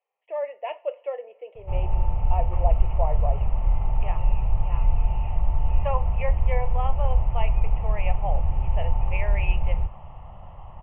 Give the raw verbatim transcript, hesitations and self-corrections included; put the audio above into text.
started, that's what started me thinking maybe I would like to try writing. Yeah, yeah. So your your love of like Victoria Holt, you said it's very different.